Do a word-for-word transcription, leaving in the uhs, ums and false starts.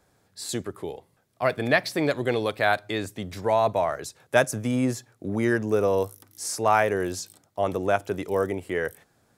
Super cool. All right, the next thing that we're going to look at is the drawbars. That's these weird little sliders on the left of the organ here.